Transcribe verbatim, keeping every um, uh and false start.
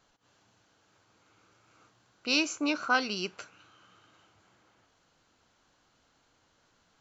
песня khalid